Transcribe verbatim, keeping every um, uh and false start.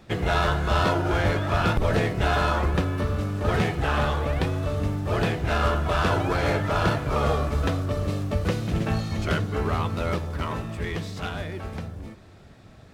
Down my way back, put it down, put it down, put it down my way back home. Trip around the countryside.